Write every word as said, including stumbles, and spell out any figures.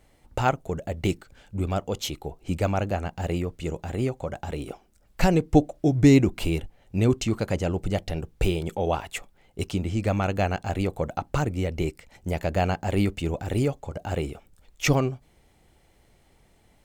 par kod adek dwe mar ochiko higa mar gana ariyo piero ariyo kod ariyo. Kane pok obedo ker, ne otiyo kaka jalup jatend piny owacho e kind higa mar gana ariyo kod apar gi adek nyaka gana ariyo piero ariyo kod ariyo. Chon